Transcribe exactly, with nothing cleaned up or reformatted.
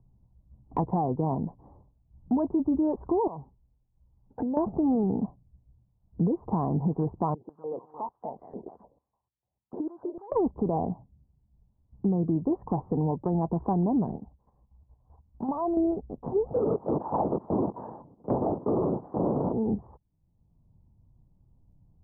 I try again. What did you do at school? Nothing. This time, his response is a little frustrated. Who did you play with today? Maybe this question will bring up a fun memory. Mommy, can you